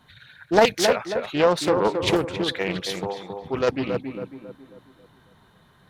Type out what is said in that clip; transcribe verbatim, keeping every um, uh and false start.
Later, he also wrote children's games for Hula Billy.